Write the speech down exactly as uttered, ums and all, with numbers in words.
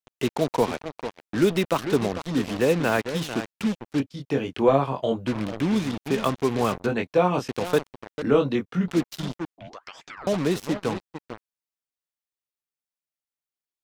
et Concoret. Le département d'Ille-et-Vilaine a acquis ce tout petit territoire en deux mille douze. Il fait un peu moins d'un hectare. C'est en fait l'un des plus petits, mais c'est un